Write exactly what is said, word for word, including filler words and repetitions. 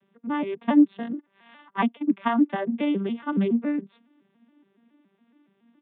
my attention. I can count on daily hummingbirds.